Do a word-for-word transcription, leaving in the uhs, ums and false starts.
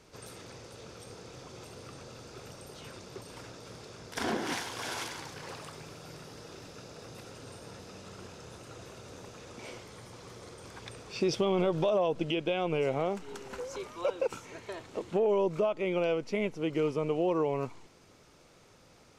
She's swimming her butt off to get down there, huh? Yeah, she floats. A poor old duck ain't gonna have a chance if he goes underwater on her.